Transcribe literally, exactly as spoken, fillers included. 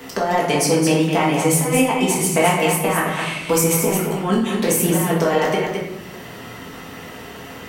toda la atención médica necesaria y se espera que esta, pues este halcón reciba toda la terapia.